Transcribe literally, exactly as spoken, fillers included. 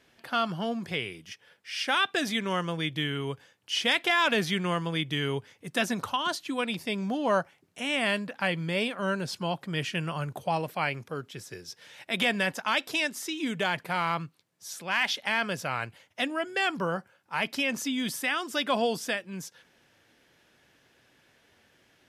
Com homepage. Shop as you normally do. Check out as you normally do. It doesn't cost you anything more, and I may earn a small commission on qualifying purchases. Again, that's ican'tseeyou.com slash Amazon. And remember, I Can't See You sounds like a whole sentence,